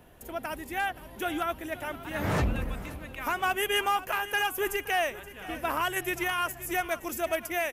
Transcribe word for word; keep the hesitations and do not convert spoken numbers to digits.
बता दीजिए जो युवाओं के लिए काम किए हैं। हम अभी भी मौका तेजस्वी जी के कि बहाली दीजिए, सीएम के कुर्सी बैठिए।